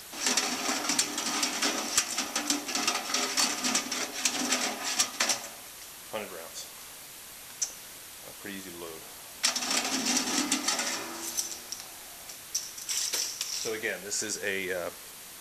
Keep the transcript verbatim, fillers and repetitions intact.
one hundred rounds. Uh, pretty easy to load. So again, this is a uh,